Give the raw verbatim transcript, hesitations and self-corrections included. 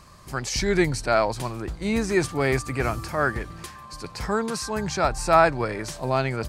Different shooting styles, one of the easiest ways to get on target is to turn the slingshot sideways, aligning the